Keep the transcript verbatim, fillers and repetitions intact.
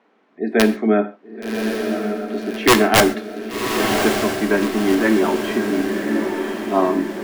is then from a uh, just a tuner out. Just obviously then you can use any old tune. Um,